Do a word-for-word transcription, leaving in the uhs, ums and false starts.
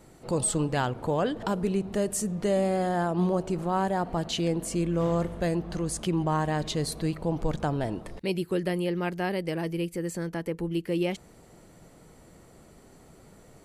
Consum de alcool, abilități de motivare a pacienților pentru schimbarea acestui comportament. Medicul Daniel Mardare de la Direcția de Sănătate Publică Iași